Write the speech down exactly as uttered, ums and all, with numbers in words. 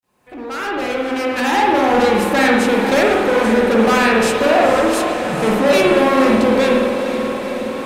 Monday, when you have all these fancy chemicals you can buy in stores, if we wanted to be